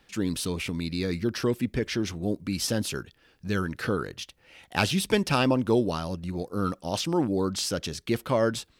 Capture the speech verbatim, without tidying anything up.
Stream social media, your trophy pictures won't be censored. They're encouraged. As you spend time on Go Wild, you will earn awesome rewards such as gift cards,